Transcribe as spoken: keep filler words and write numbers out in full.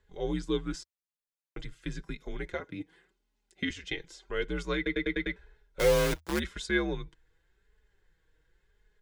always loved this to physically own a copy, here's your chance, right? There's like uh, three for sale on